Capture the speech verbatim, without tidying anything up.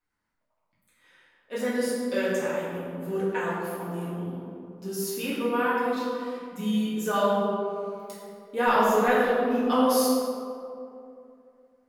Er zijn dus uitdagingen voor elk van die rollen. De sfeerbewaker die zal ja, als de redder niet alles